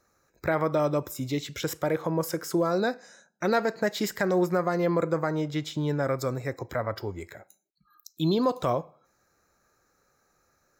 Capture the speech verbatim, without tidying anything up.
prawo do adopcji dzieci przez pary homoseksualne, a nawet naciska na uznawanie mordowania dzieci nienarodzonych jako prawa człowieka. I mimo to